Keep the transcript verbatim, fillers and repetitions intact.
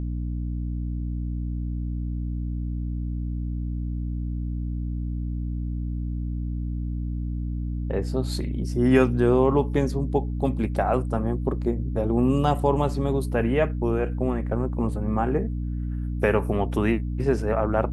Eso sí, sí, yo, yo lo pienso un poco complicado también porque de alguna forma sí me gustaría poder comunicarme con los animales, pero como tú dices, eh, hablar